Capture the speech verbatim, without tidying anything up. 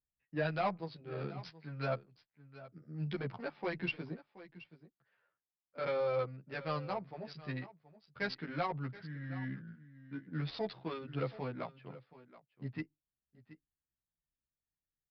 Il y a un arbre dans une, une, une, la, une de mes premières forêts que je faisais. Euh, il y avait un arbre, vraiment, c'était presque l'arbre le plus, le, le centre de la forêt de l'arbre, tu vois. Il était, il était